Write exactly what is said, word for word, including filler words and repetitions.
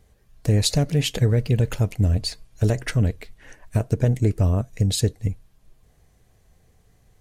They established a regular club night, Electronic, at the Bentley Bar in Sydney.